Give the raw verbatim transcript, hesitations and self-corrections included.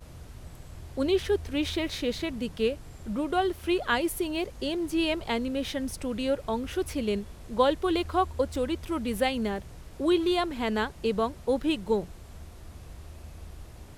ঊনিশশো ত্রিশের শেষের দিকে, রুডল্ফ ফ্রি আইসিঙের এমজিএম অ্যানিমেশন স্টুডিওর অংশ ছিলেন গল্প লেখক ও চরিত্র ডিজাইনার উইলিয়াম হ্যানা এবং অভিজ্ঞ।